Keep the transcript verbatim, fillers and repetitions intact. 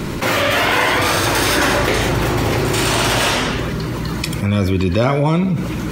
And as we did that one,